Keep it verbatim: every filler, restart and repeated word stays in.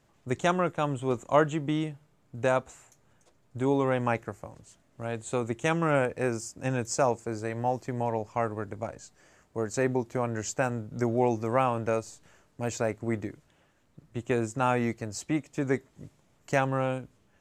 The camera comes with R G B, depth, dual array microphones, right? So the camera is in itself is a multimodal hardware device where it's able to understand the world around us much like we do. Because now you can speak to the camera,